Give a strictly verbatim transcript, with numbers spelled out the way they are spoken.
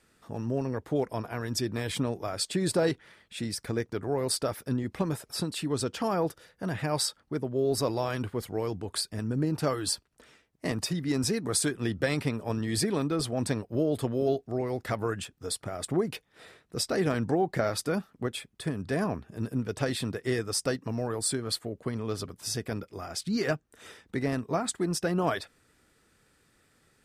On Morning Report on R N Z National last Tuesday, she's collected royal stuff in New Plymouth since she was a child in a house where the walls are lined with royal books and mementos. And T V N Z was certainly banking on New Zealanders wanting wall-to-wall royal coverage this past week. The state-owned broadcaster, which turned down an invitation to air the state memorial service for Queen Elizabeth the Second last year, began last Wednesday night.